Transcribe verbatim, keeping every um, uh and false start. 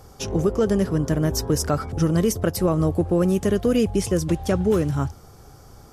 у викладених в інтернет-списках. Журналіст працював на окупованій території після збиття Боїнга.